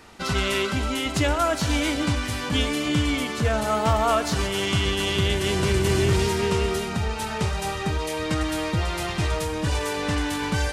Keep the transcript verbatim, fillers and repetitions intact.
一家亲，一家亲。